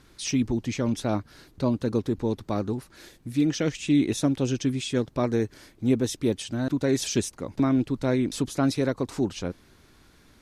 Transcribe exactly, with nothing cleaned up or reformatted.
trzy i pół tysiąca ton tego typu odpadów. W większości są to rzeczywiście odpady niebezpieczne. Tutaj jest wszystko. Mamy tutaj substancje rakotwórcze.